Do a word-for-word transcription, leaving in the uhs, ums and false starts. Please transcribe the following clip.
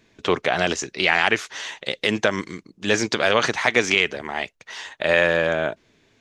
تورك اناليسيس، يعني عارف انت م- لازم تبقى واخد حاجه زياده معاك. آه،